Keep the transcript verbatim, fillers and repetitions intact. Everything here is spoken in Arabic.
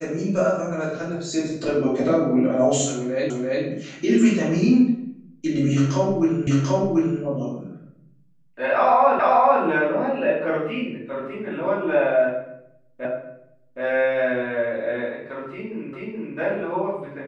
الفيتامين بقى طبعا احنا دخلنا في سيره الطب وكده والعناصر والعلم والعلم ايه الفيتامين اللي بيقوي بيقوي العضل؟ اه اه اه اه اللي هو الكاروتين الكاروتين اللي هو ال- آه، آه، الكاروتين ده اللي هو